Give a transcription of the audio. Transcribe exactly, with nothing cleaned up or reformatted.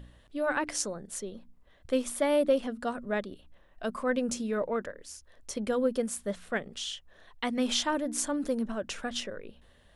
Your Excellency, they say they have got ready, according to your orders, to go against the French, and they shouted something about treachery.